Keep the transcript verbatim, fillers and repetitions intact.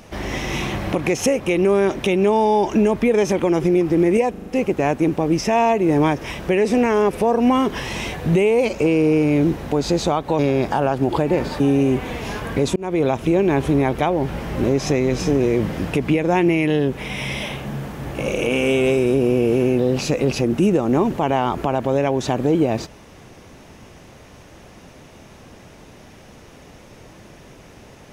Porque sé que no, que no, no pierdes el conocimiento inmediato y que te da tiempo a avisar y demás, pero es una forma de, eh, pues eso, a, eh, a las mujeres, y es una violación al fin y al cabo, es, es eh, que pierdan el, eh, el, el sentido, ¿no? para, para poder abusar de ellas.